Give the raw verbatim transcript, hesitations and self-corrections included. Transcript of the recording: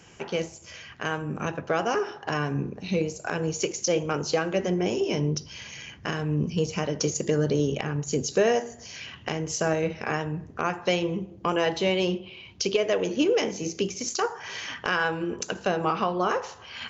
I guess um, I have a brother um, who's only sixteen months younger than me, and um, he's had a disability um, since birth. And so um, I've been on a journey together with him as his big sister um, for my whole life.